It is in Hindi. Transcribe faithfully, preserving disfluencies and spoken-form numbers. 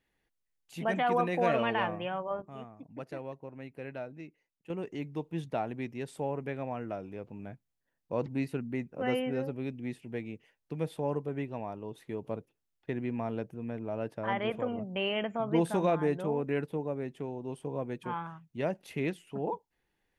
चिकन बचा हुआ कितने का है कौरमा होगा? डाल दिया होगा उसमें। हाँ, बचा हुआ कौरमा की करी डाल दी। चलो एक दो पीस डाल भी दिया, सौ रुपए का माल डाल दिया तुमने। और बीस रुपये, दस वही दस तो। रुपए की, बीस रुपए की। तुम्हें सौ रुपए भी कमा लो उसके ऊपर। फिर भी मान लेते तुम्हें लालच आ रहा है दो अरे सौ तुम का। डेढ़ सौ भी दो सौ का कमा लो। बेचो, डेढ़ सौ का बेचो, दो सौ का बेचो। हाँ। या छः सौ।